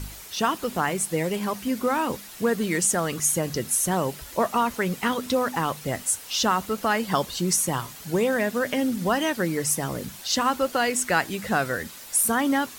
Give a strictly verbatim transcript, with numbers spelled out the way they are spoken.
Shopify's there to help you grow. Whether you're selling scented soap or offering outdoor outfits, Shopify helps you sell. Wherever and whatever you're selling, Shopify's got you covered. Sign up